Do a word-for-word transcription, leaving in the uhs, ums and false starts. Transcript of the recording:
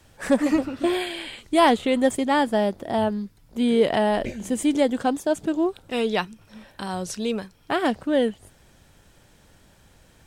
Ja, schön, dass ihr da seid. Ähm, die äh, Cecilia, du kommst aus Peru? Äh, ja, aus Lima. Ah, cool.